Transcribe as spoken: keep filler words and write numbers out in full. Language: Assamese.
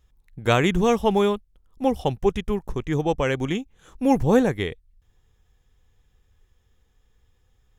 গাড়ী ধোৱাৰ সময়ত মোৰ সম্পত্তিটোৰ ক্ষতি হ'ব পাৰে বুলি মোৰ ভয় লাগে।